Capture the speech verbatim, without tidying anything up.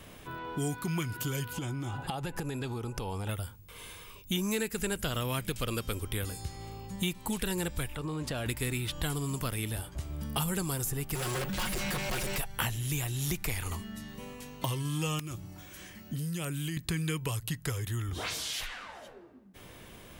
ഓക്കും മനസ്സിലായിട്ടില്ല എന്നാ. അതൊക്കെ നിന്റെ വെറും തോന്നലടാ. ഇങ്ങനെയൊക്കെ തന്നെ തറവാട്ട് പിറന്ന പെൺകുട്ടികള് ഇക്കൂട്ടരങ്ങനെ പെട്ടെന്നൊന്നും ചാടിക്കയറി ഇഷ്ടമാണെന്നൊന്നും പറയില്ല. അവിടെ മനസ്സിലേക്ക് നമ്മൾ പതുക്കെ പതുക്കെ അള്ളി അള്ളി കയറണം. അല്ലാന ഇനി അള്ളിട്ടെന്നെ ബാക്കി കാര്യമുള്ളൂ.